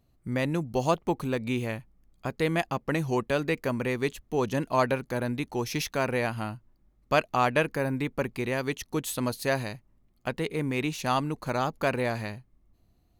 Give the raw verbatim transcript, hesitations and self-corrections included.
ਮੈਨੂੰ ਬਹੁਤ ਭੁੱਖ ਲੱਗੀ ਹੈ ਅਤੇ ਮੈਂ ਆਪਣੇ ਹੋਟਲ ਦੇ ਕਮਰੇ ਵਿੱਚ ਭੋਜਨ ਆਰਡਰ ਕਰਨ ਦੀ ਕੋਸ਼ਿਸ਼ ਕਰ ਰਿਹਾ ਹਾਂ, ਪਰ ਆਰਡਰ ਕਰਨ ਦੀ ਪ੍ਰਕਿਰਿਆ ਵਿੱਚ ਕੁੱਝ ਸਮੱਸਿਆ ਹੈ, ਅਤੇ ਇਹ ਮੇਰੀ ਸ਼ਾਮ ਨੂੰ ਖ਼ਰਾਬ ਕਰ ਰਿਹਾ ਹੈ।